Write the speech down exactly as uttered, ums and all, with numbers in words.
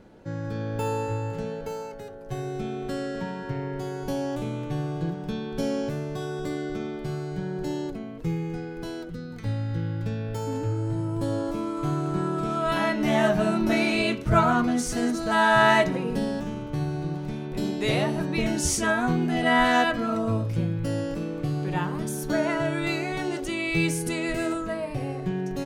Promises lightly, and there have been some that I've broken, but I swear in the day still